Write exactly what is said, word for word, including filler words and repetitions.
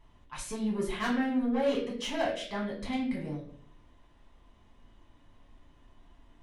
I see you was hammering away at the church down at Tankerville.